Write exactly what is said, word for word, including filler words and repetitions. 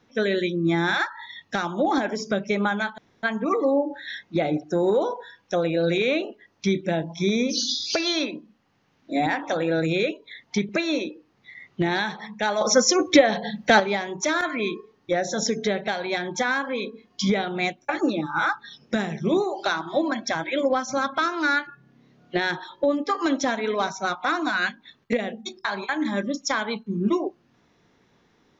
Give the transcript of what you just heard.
kelilingnya, kamu harus bagaimana dulu, yaitu keliling dibagi pi, ya, keliling di pi. Nah, kalau sesudah kalian cari, ya, sesudah kalian cari diameternya, baru kamu mencari luas lapangan. Nah, untuk mencari luas lapangan, berarti kalian harus cari dulu